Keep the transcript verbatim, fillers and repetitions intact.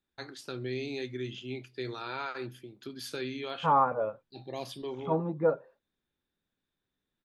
Sagres também, a igrejinha que tem lá, enfim, tudo isso aí eu acho que Cara, na próxima eu se eu vou. não me engano,